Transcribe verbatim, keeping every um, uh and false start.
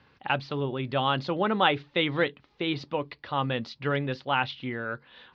Absolutely, Don. So one of my favorite Facebook comments during this last year